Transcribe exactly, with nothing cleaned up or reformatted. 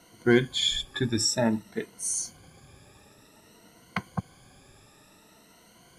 Bridge to the sand pits.